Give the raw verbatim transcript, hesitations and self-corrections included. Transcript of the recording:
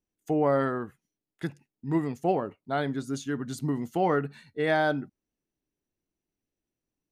for moving forward, not even just this year, but just moving forward. And